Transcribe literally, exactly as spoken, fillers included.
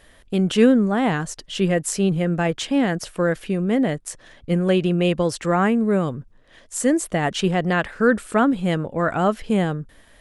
In June last, she had seen him by chance for a few minutes in Lady Mabel's drawing-room. Since that, she had not heard from him or of him.